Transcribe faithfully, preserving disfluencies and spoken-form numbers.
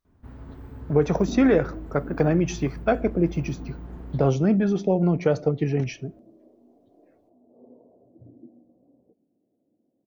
В этих усилиях, как экономических, так и политических, должны, безусловно, участвовать и женщины.